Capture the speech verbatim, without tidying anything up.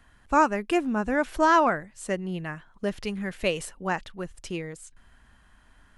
"Father, give Mother a flower," said Nina, lifting her face wet with tears.